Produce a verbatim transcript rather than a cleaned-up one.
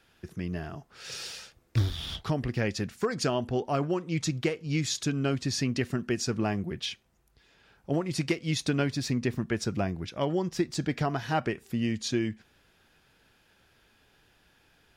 with me now. Complicated. For example, I want you to get used to noticing different bits of language. I want you to get used to noticing different bits of language. I want it to become a habit for you to